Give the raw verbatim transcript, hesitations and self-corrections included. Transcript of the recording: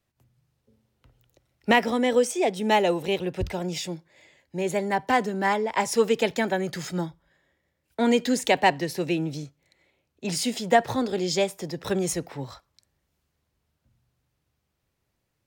Ma grand-mère aussi a du mal à ouvrir le pot de cornichons, mais elle n'a pas de mal à sauver quelqu'un d'un étouffement. On est tous capables de sauver une vie. Il suffit d'apprendre les gestes de premier secours.